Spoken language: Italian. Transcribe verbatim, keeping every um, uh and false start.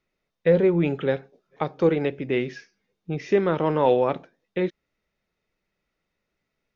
Henry Winkler, attore in "Happy Days", insieme a Ron Howard, è il